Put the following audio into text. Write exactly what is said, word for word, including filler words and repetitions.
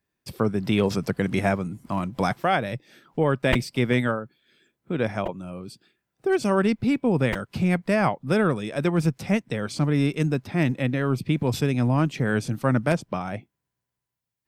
for the deals that they're going to be having on Black Friday or Thanksgiving or who the hell knows. There's already people there camped out. Literally, there was a tent there, somebody in the tent, and there was people sitting in lawn chairs in front of Best Buy.